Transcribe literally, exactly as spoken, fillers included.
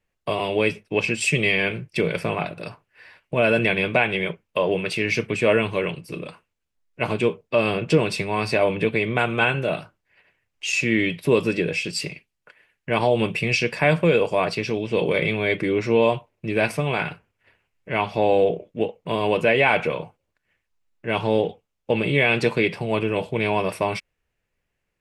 呃，我我是去年九月份来的，未来的两年半里面，呃，我们其实是不需要任何融资的，然后就，嗯、呃，这种情况下，我们就可以慢慢的去做自己的事情。然后我们平时开会的话，其实无所谓，因为比如说你在芬兰，然后我，呃，我在亚洲，然后我们依然就可以通过这种互联网的方式。